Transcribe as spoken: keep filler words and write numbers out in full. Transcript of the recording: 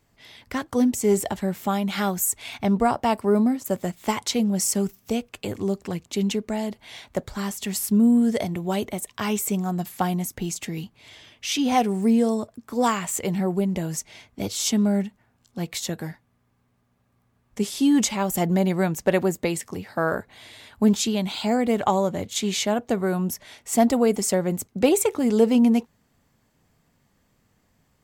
got glimpses of her fine house, and brought back rumors that the thatching was so thick it looked like gingerbread, the plaster smooth and white as icing on the finest pastry. She had real glass in her windows that shimmered like sugar. The huge house had many rooms, but it was basically her. When she inherited all of it, she shut up the rooms, sent away the servants, basically living in the